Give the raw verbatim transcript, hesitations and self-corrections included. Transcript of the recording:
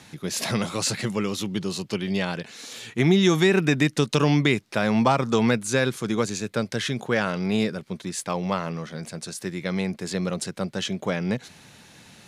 E questa è una cosa che volevo subito sottolineare. Emilio Verde, detto Trombetta, è un bardo mezzelfo di quasi settantacinque anni, dal punto di vista umano, cioè nel senso esteticamente sembra un settantacinquenne.